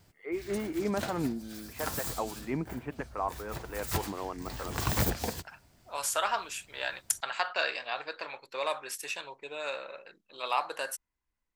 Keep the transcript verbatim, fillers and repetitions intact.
ايه ايه ايه مثلا اللي شدك او اللي يمكن يشدك في العربيات اللي هي الفورمولا واحد مثلا؟ هو الصراحة مش يعني، أنا حتى يعني عارف أنت لما كنت بلعب بلاي ستيشن وكده، الألعاب بتاعت